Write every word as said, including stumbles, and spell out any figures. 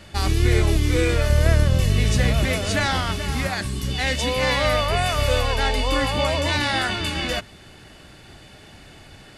I feel good. D J Big John. Yes. N G A. ninety-three point nine.